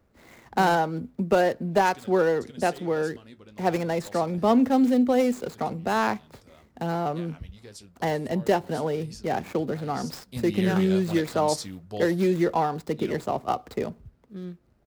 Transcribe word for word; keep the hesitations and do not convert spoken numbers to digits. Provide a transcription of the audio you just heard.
Um, but that's where that's where having a nice strong bum comes in place, a strong back, um, and and definitely yeah shoulders and arms. So you can use yourself or use your arms to get yourself up too. Mm.